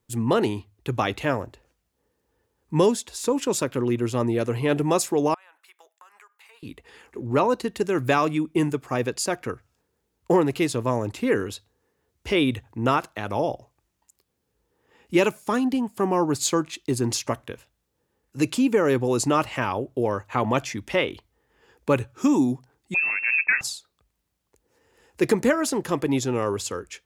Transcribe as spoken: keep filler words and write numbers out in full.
money to buy talent. Most social sector leaders, on the other hand, must rely on people underpaid relative to their value in the private sector, or in the case of volunteers, paid not at all. Yet a finding from our research is instructive. The key variable is not how or how much you pay, but who you pay. The comparison companies in our research